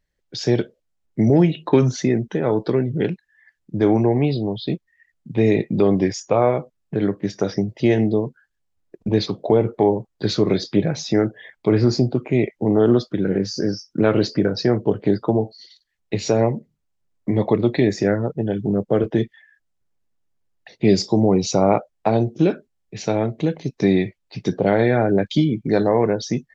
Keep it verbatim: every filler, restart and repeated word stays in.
ser muy consciente a otro nivel de uno mismo, ¿sí? De dónde está, de lo que está sintiendo, de su cuerpo, de su respiración. Por eso siento que uno de los pilares es la respiración, porque es como esa, me acuerdo que decía en alguna parte que es como esa ancla, esa ancla que te, que te trae al aquí y a la hora, ¿sí?